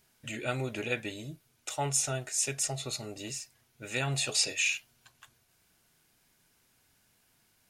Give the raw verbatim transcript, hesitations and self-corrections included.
du hameau de l'Abbaye, trente-cinq, sept cent soixante-dix, Vern-sur-Seiche.